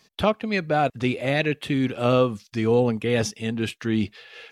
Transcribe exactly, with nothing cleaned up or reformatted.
Talk to me about the attitude of the oil and gas industry